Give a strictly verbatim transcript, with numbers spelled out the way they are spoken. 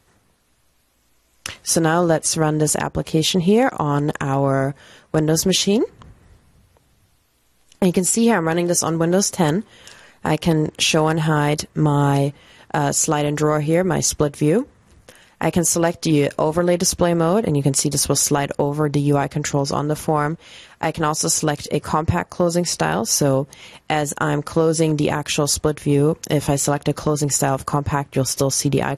So now let's run this application here on our Windows machine. And you can see here I'm running this on Windows ten. I can show and hide my uh, slide and drawer here, my split view. I can select the overlay display mode, and you can see this will slide over the U I controls on the form. I can also select a compact closing style, so as I'm closing the actual split view, if I select a closing style of compact, you'll still see the